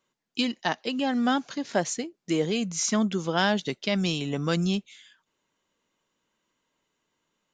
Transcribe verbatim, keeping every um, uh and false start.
Il a également préfacé des rééditions d'ouvrages de Camille Lemonnier.